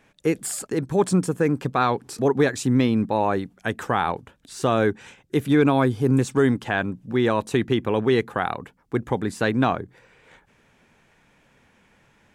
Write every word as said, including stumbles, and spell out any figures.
It's important to think about what we actually mean by a crowd. So if you and I in this room, Ken, we are two people, are we a crowd? We'd probably say no.